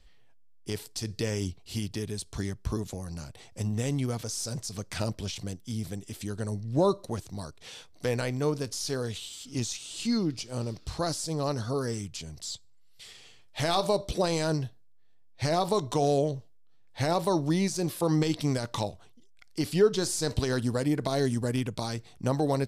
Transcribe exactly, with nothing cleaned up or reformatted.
if today he did his pre-approval or not. And then you have a sense of accomplishment, even if you're going to work with Mark. And I know that Sarah is huge on impressing on her agents. Have a plan, have a goal, have a reason for making that call. If you're just simply, are you ready to buy? Are you ready to buy? Number one,